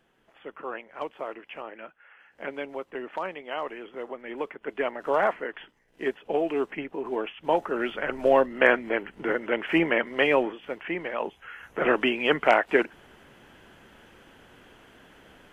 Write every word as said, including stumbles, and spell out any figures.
occurring outside of China. And then what they're finding out is that when they look at the demographics, it's older people who are smokers and more men than, than, than female, males than females that are being impacted.